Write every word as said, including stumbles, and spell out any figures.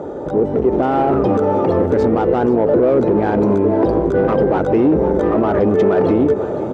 Kita berkesempatan ngobrol dengan Pak Bupati Omar Heni Jumadi.